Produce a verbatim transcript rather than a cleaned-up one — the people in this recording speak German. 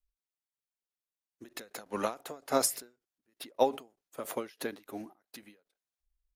Mit der Tabulator-Taste wird die Autovervollständigung aktiviert.